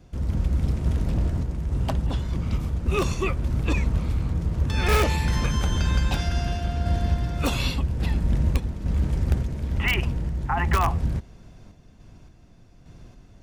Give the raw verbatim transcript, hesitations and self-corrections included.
How'd it go?